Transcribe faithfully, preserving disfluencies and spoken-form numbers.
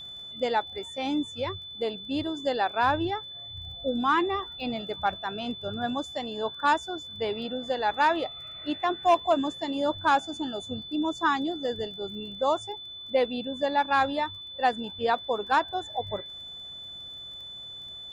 de la presencia del virus de la rabia humana en el departamento. No hemos tenido casos de virus de la rabia y tampoco hemos tenido casos en los últimos años, desde el dos mil doce, de virus de la rabia transmitida por gatos o por